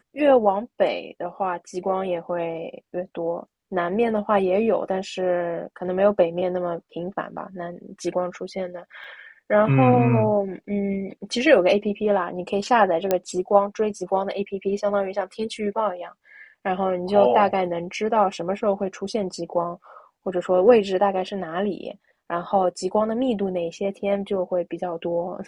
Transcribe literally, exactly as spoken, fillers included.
越往北的话，极光也会越多。南面的话也有，但是可能没有北面那么频繁吧，南极光出现的。然后，嗯, 嗯，其实有个 A P P 啦，你可以下载这个极光追极光的 A P P， 相当于像天气预报一样，然后你就大概能知道什么时候会出现极光，或者说位置大概是哪里，然后极光的密度哪些天就会比较多。